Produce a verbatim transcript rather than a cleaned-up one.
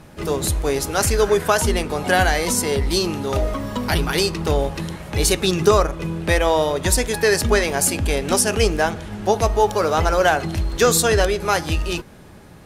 Pues no ha sido muy fácil encontrar a ese lindo animalito, ese pintor, pero yo sé que ustedes pueden, así que no se rindan, poco a poco lo van a lograr. Yo soy David Magic y